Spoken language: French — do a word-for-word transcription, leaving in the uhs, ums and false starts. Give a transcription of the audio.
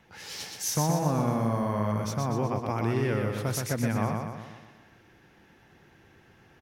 sans, euh, sans avoir à parler euh, face caméra.